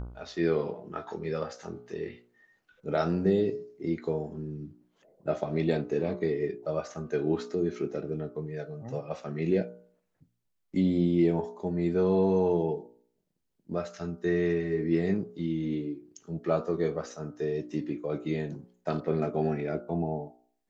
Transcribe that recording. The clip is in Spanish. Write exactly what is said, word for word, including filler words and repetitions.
ha sido una comida bastante grande y con la familia entera, que da bastante gusto disfrutar de una comida con toda la familia. Y hemos comido bastante bien y un plato que es bastante típico aquí, en, tanto en la comunidad como